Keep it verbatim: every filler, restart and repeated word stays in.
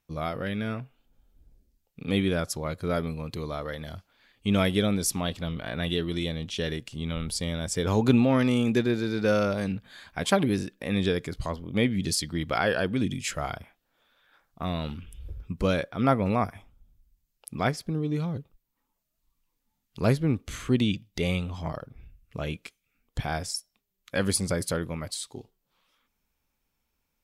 a lot right now. Maybe that's why, because I've been going through a lot right now. You know, I get on this mic and I'm and I get really energetic. You know what I'm saying? I say, "Oh, good morning," da da da da da, and I try to be as energetic as possible. Maybe you disagree, but I, I really do try. Um, but I'm not gonna lie, life's been really hard. Life's been pretty dang hard. Like past ever since I started going back to school.